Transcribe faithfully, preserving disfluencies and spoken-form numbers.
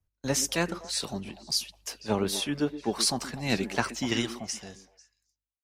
L'escadre se rendit ensuite vers le sud pour s'entraîner avec l'artillerie française.